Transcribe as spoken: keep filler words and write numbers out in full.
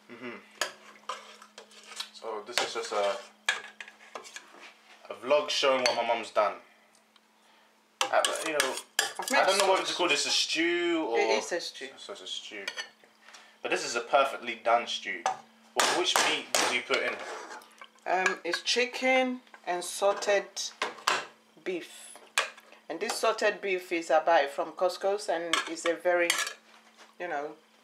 Mm-hmm. So this is just a, a vlog showing what my mum's done. Uh, you know, I don't know what to call this, a stew or... It is a stew. So it's a stew. Okay. But this is a perfectly done stew. Well, which meat do you put in? Um, it's chicken and salted beef. And this salted beef is I buy from Costco's, and it's a very, you know,